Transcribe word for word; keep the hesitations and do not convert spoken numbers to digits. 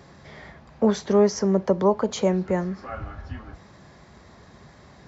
устройство мотоблока champion